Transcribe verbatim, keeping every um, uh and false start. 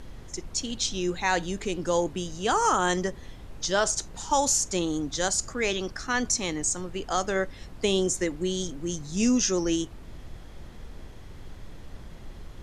to teach you how you can go beyond just posting, just creating content, and some of the other things that we we usually